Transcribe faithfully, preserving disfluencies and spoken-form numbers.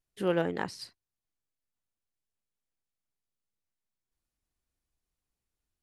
rol oynar.